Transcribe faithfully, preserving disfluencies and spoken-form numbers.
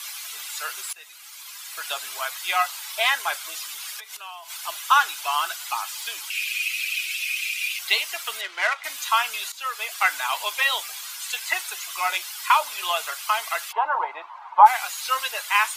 in certain cities. For W Y P R and my pollution with Spicknall, I'm Anirban Basu. Data from the American Time Use Survey are now available. Statistics regarding how we utilize our time are generated via a survey that asks